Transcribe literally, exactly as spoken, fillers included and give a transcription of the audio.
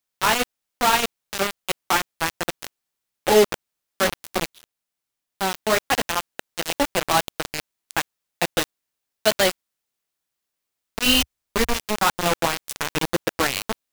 I try to find over uh, or I don't know, but like we really do not know why it's happening with the brain.